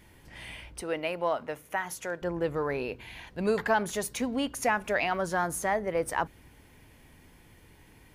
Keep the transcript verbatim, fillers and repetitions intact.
to enable the faster delivery. The move comes just two weeks after Amazon said that it's up